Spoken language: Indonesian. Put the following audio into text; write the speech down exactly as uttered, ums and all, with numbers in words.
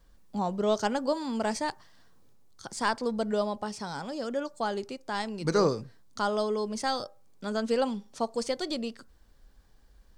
ngobrol, karena gue merasa saat lu berdua sama pasangan lu ya udah lu quality time gitu. Betul. Kalau lu misal nonton film, fokusnya tuh jadi